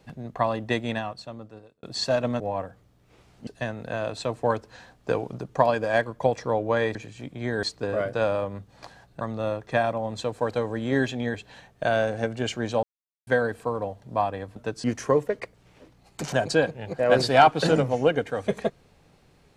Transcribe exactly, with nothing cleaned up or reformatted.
and probably digging out some of the sediment water and uh, so forth. The, the probably the agricultural waste, which is years, the, right. the, um, from the cattle and so forth over years and years, uh, have just resulted in a very fertile body of that's eutrophic. That's it. That that's the opposite of oligotrophic.